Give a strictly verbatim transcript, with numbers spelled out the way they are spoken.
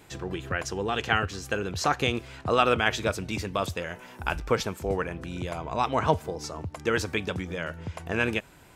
super weak, right? So a lot of characters, instead of them sucking, a lot of them actually got some decent buffs there uh, to push them forward and be um, a lot more helpful. So there is a big W there. And then again,